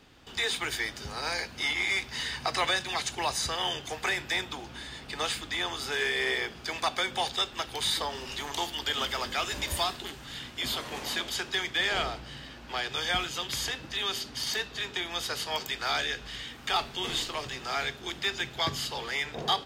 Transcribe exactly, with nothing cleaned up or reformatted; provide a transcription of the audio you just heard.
Isso, prefeito, né? E através de uma articulação, compreendendo que nós podíamos é, ter um papel importante na construção de um novo modelo naquela casa, e de fato isso aconteceu. Para você ter uma ideia, Maia, nós realizamos cento e trinta e uma sessões ordinárias, quatorze extraordinárias, oitenta e quatro solenes,